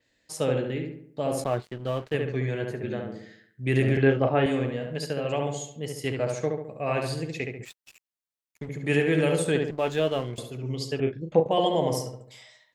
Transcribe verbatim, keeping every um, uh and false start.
Asla öyle değil. Daha sakin, daha tempoyu yönetebilen, birebirleri daha iyi oynayan. Mesela Ramos Messi'ye karşı çok acizlik çekmiştir. Çünkü birebirlerde sürekli bacağı danmıştır. Bunun sebebi de topu alamaması.